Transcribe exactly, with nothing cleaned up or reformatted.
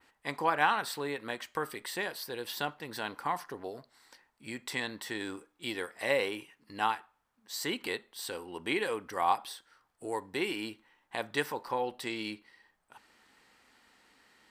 And quite honestly, it makes perfect sense that if something's uncomfortable, you tend to either A, not seek it, so libido drops, or B, have difficulty